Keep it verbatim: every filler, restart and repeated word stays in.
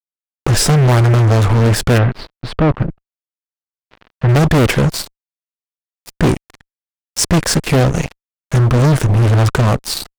by someone among those holy spirits spoken. And now, Beatrice, speak, speak securely, and believe them even as gods.